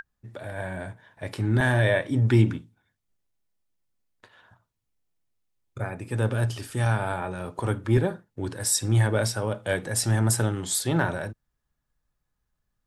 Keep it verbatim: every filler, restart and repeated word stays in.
تبقى اكنها ايد بيبي. بعد كده بقى تلفيها على كرة كبيرة وتقسميها بقى، سواء تقسميها مثلا نصين على قد